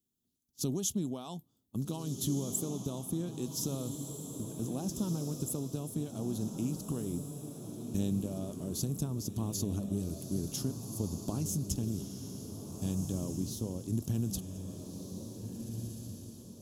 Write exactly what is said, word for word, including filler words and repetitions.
So wish me well. I'm going to uh, Philadelphia. It's uh, the last time I went to Philadelphia, I was in eighth grade, and uh, our Saint Thomas Apostle had we had a, we had a trip for the bicentennial, and uh, we saw Independence